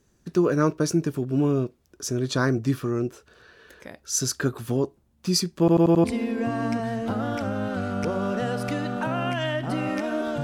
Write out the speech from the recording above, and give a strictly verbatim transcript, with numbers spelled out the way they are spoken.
Като една от песните в албума се нарича I'm Different. Okay. С какво ти си по...